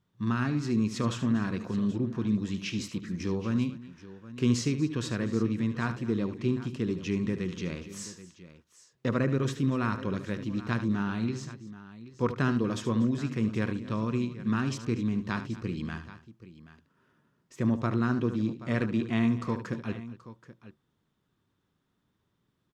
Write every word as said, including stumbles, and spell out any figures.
Miles iniziò a suonare con un gruppo di musicisti più giovani che in seguito sarebbero diventati delle autentiche leggende del jazz e avrebbero stimolato la creatività di Miles, portando la sua musica in territori mai sperimentati prima. Stiamo parlando di Herbie Hancock al